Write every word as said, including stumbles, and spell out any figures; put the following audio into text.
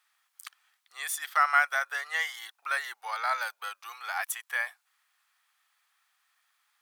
Nyi si ƒe amadede nye ɣi kple yibɔ la le gbe ɖum le ati te.